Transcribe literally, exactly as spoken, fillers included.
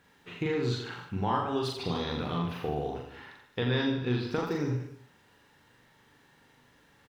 His marvelous plan to unfold. And then there's nothing